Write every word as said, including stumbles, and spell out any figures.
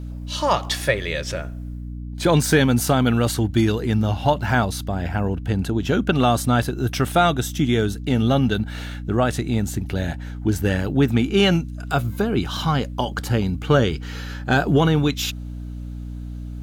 Heart failure, sir. John Sim and Simon Russell Beale in The Hot House by Harold Pinter, which opened last night at the Trafalgar Studios in London. The writer Ian Sinclair was there with me. Ian, a very high-octane play, uh, one in which